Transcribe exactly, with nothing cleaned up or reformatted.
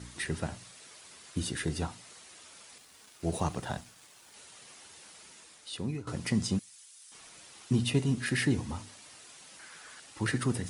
吃饭，一起睡觉，无话不谈。熊月很震惊，你确定是室友吗？不是住在